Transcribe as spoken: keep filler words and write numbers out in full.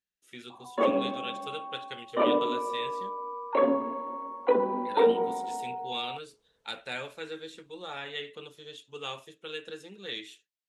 Fiz o curso de inglês durante toda praticamente a minha adolescência. Era um curso de cinco anos até eu fazer vestibular. E aí, quando eu fiz vestibular, eu fiz para letras em inglês.